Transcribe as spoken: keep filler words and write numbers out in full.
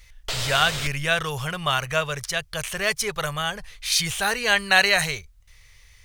या गिर्यारोहण मार्गावरच्या कचऱ्याचे प्रमाण शिसारी आणणारे आहे.